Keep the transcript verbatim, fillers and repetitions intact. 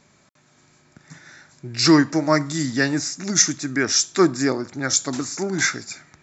джой помоги я не слышу тебя что делать мне чтобы слышать